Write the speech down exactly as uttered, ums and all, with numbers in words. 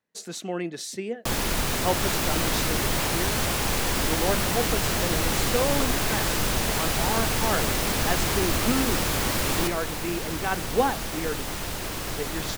this morning to see it. Help us to understand it here. And Lord, help us to so impressed on our heart as to who we are to be and God, what we are to be. That your